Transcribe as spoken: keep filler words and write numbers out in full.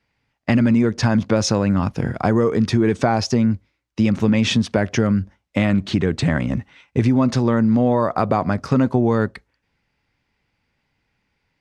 And I'm a New York Times bestselling author. I wrote Intuitive Fasting, The Inflammation Spectrum, and Ketotarian. If you want to learn more about my clinical work,